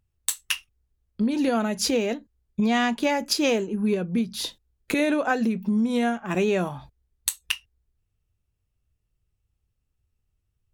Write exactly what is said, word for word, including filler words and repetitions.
Million acel nyang ki acel i wi abic kelo alip mia aryo.